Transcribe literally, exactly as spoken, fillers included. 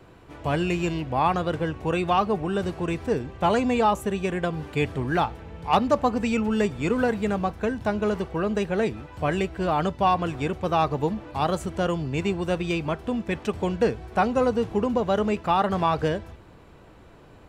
பள்ளியில் மாணவர்கள் குறைவாக உள்ளது குறித்து தலைமை ஆசிரியரிடம் கேட்டுள்ளார். அந்த பகுதியில் உள்ள இருளர் இன மக்கள் தங்களது குழந்தைகளை பள்ளிக்கு அனுப்பாமல் இருப்பதாகவும் அரசு தரும் நிதி உதவியை மட்டும் பெற்றுக்கொண்டு தங்களது குடும்ப வறுமை காரணமாக